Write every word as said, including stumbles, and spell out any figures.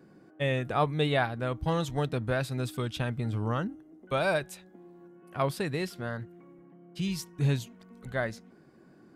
And I'll, yeah, the opponents weren't the best in this FUT Champions run, but I'll say this, man. He's his guys.